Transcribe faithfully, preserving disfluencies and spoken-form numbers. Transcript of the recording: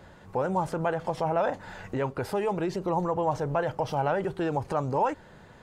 Podemos hacer varias cosas a la vez, y aunque soy hombre y dicen que los hombres no podemos hacer varias cosas a la vez, yo estoy demostrando hoy